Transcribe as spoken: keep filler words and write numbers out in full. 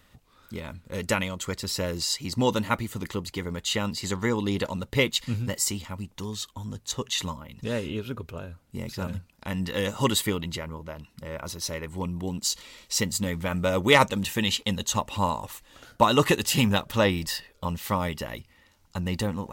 Yeah, uh, Danny on Twitter says he's more than happy for the club to give him a chance. He's a real leader on the pitch. Mm-hmm. Let's see how he does on the touchline. Yeah, he was a good player. Yeah, exactly. So. And uh, Huddersfield in general then, uh, as I say, they've won once since November. We had them to finish in the top half. But I look at the team that played on Friday and they don't look